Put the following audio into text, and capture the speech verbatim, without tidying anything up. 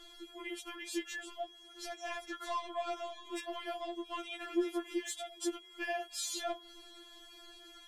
Voyage thirty-six years old, sent after Colorado, with all the money and everything from Houston to the Mets.